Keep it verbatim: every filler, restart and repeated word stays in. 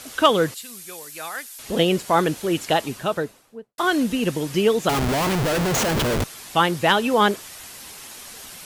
Colored to your yard. Blaine's Farm and Fleet's got you covered with unbeatable deals on lawn and garden essentials. Find value on